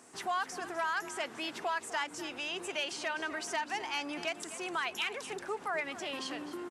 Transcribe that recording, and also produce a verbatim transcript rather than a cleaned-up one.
Beach Walks with Rox at beach walks dot t v. Today's show number seven, and you get to see my Anderson Cooper imitation.